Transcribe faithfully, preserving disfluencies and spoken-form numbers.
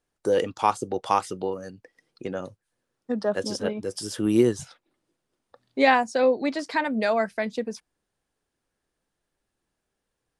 the impossible possible, and you know, oh, definitely. that's just that's just who he is. Yeah, so we just kind of know our friendship is